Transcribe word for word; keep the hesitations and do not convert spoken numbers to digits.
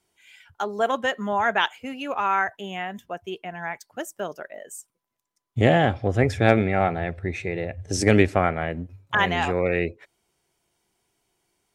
a little bit more about who you are and what the Interact Quiz Builder is. Yeah, well, thanks for having me on. I appreciate it. This is going to be fun. I, I, I enjoy